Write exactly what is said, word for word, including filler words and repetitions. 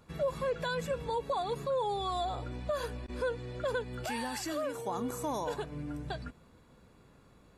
我还当什么皇后啊？只要生于皇后，